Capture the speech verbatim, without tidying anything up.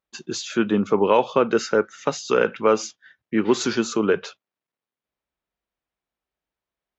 ist für den Verbraucher deshalb fast so etwas wie russisches Roulette.